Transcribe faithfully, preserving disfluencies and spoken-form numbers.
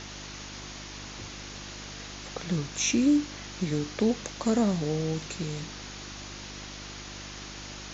включи ютуб караоке